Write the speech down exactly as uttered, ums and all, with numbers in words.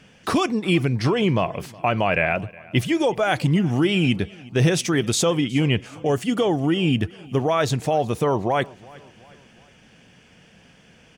couldn't even dream of, I might add. If you go back and you read the history of the Soviet Union, or if you go read the rise and fall of the Third Reich,